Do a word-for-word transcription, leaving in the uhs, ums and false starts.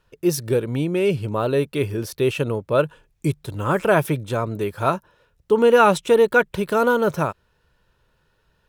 इस गर्मी में हिमालय के हिल स्टेशनों पर इतना ट्रैफ़िक जाम देखा तो मेरे आश्चर्य का ठिकाना न था।